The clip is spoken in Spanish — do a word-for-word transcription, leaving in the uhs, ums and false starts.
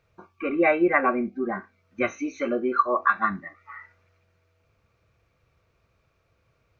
Quería ir a la aventura, y así se lo dijo a Gandalf.